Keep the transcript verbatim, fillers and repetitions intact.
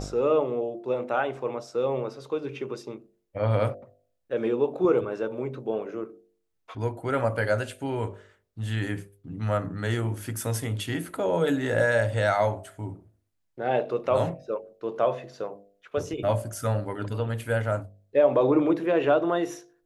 ou plantar informação, essas coisas do tipo assim. Aham. É meio loucura, mas é muito bom, juro. Loucura, uma pegada tipo de uma meio ficção científica ou ele é real, tipo, Ah, é total não? ficção, total ficção. Tipo assim, Total ficção, um bagulho totalmente viajado. é um bagulho muito viajado, mas